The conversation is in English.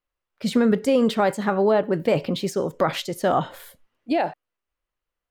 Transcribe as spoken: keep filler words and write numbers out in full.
Because you remember Dean tried to have a word with Vic and she sort of brushed it off. Yeah.